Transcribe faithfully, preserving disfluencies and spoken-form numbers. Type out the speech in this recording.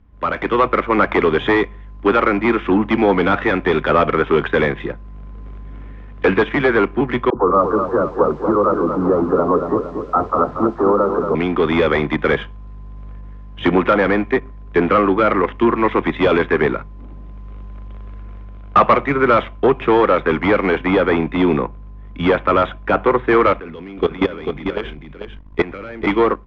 para que toda persona que lo desee pueda rendir su último homenaje ante el cadáver de su excelencia. El desfile del público podrá hacerse a cualquier hora del día y de la noche, hasta las siete horas del domingo día veintitrés. Simultáneamente, tendrán lugar los turnos oficiales de vela. A partir de las ocho horas del viernes día veintiuno y hasta las catorce horas del domingo día veintitrés, entrará en vigor